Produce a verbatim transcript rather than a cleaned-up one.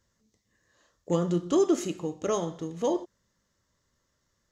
Quando tudo ficou pronto, voltou